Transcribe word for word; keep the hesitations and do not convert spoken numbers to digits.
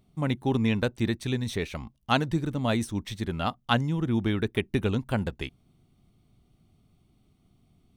മണിക്കൂർ നീണ്ട തിരച്ചിലിന് ശേഷം അനധികൃതമായി സൂക്ഷിച്ചിരുന്ന അഞ്ഞൂറ് രൂപയുടെ കെട്ടുകളും കണ്ടെത്തി